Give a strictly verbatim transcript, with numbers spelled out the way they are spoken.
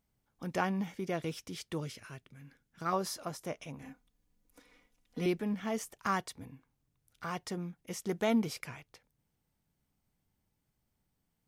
Und dann wieder richtig durchatmen, raus aus der Enge. Leben heißt atmen. Atem ist Lebendigkeit.